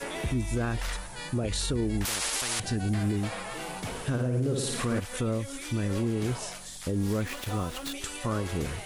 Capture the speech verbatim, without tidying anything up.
that my soul fainted in me. Had I not spread forth my wings and rushed aloft to find him.